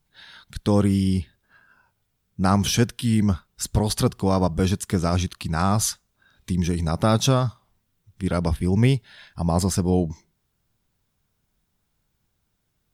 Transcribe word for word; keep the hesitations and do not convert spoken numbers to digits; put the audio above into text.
ktorý nám všetkým sprostredkováva bežecké zážitky nás, tým, že ich natáča, vyrába filmy a má za sebou